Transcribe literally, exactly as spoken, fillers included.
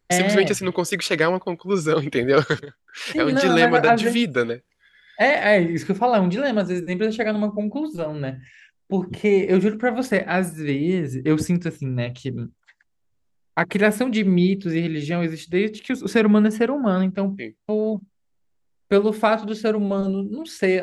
Simplesmente É, assim, não consigo chegar a uma conclusão, entendeu? É sim, um não, mas dilema da, às de vezes. vida, né? É, é isso que eu falo, é um dilema, às vezes nem precisa chegar numa conclusão, né? Porque eu juro pra você, às vezes eu sinto assim, né, que a criação de mitos e religião existe desde que o o ser humano é ser humano. Então, Sim. por- pelo fato do ser humano, não sei,